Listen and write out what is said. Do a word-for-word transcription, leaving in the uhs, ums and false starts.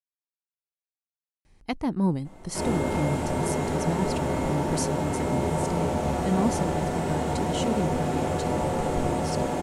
At that moment, the steward came up to listen to his master on the proceedings at Nathan's Day, and also with regard to the shooting party to the proposed.